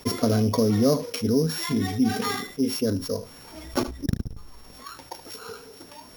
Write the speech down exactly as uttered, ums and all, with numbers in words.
spalancò gli occhi rossi e vitrei e si alzò.